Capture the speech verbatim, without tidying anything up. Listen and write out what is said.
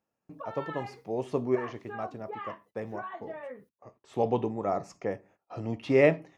A to potom spôsobuje, že keď máte napríklad tému ako slobodomurárske hnutie,